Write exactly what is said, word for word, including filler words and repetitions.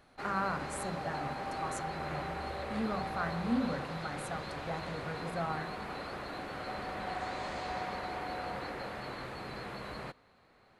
Ah, said Belle, tossing her head, you won't find me working myself to death over a bazaar.